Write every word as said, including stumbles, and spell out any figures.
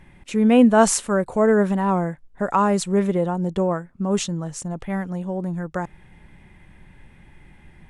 She remained thus for a quarter of an hour, her eyes riveted on the door, motionless and apparently holding her breath.